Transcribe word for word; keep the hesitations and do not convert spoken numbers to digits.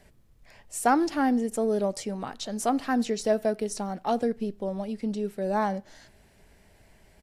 Sometimes it's a little too much, and sometimes you're so focused on other people and what you can do for them